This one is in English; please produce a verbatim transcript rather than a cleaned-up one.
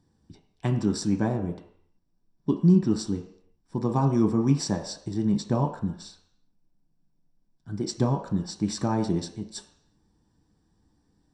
endlessly varied, but needlessly, for the value of a recess is in its darkness, and its darkness disguises its